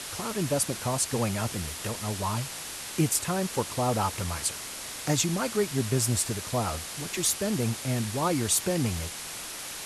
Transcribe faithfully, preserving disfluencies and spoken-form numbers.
Cloud investment costs going up and you don't know why? It's time for Cloud Optimizer. As you migrate your business to the cloud, what you're spending and why you're spending it